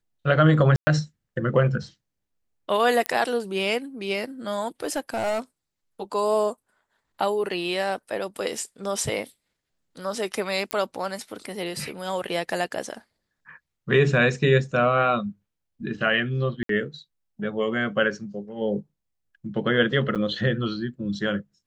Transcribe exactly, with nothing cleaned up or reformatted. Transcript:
Hola Cami, ¿cómo estás? ¿Qué me cuentas? Hola Carlos, bien, bien. No, pues acá un poco aburrida, pero pues no sé, no sé qué me propones porque en serio estoy muy aburrida acá en la casa. Oye, sabes que yo estaba, estaba viendo unos videos de juego que me parece un poco, un poco divertido, pero no sé, no sé si funciona.